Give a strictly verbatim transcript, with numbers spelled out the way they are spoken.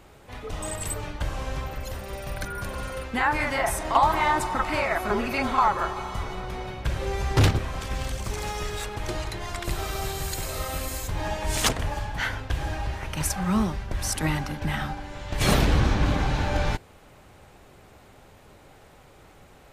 Now hear this. All hands prepare for leaving harbor. I guess we're all stranded now.